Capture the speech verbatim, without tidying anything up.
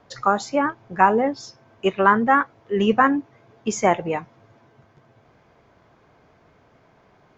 Escòcia, Gal·les, Irlanda, Líban i Sèrbia.